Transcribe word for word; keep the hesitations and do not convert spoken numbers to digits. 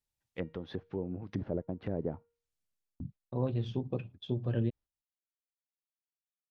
Entonces podemos utilizar la cancha de allá. Oye, súper, súper bien.